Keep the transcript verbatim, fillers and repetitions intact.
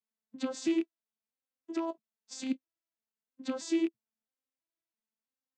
女子、女子、女子。